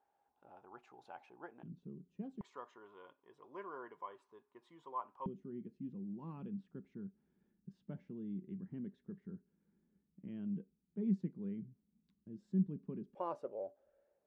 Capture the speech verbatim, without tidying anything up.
uh, the ritual is actually written in. So chant structure is a, is a literary device that gets used a lot in poetry, gets used a lot in scripture, especially Abrahamic scripture. And basically, as simply put as possible,